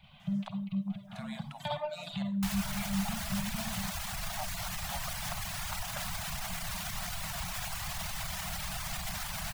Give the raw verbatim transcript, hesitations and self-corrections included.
Destruir tu familia.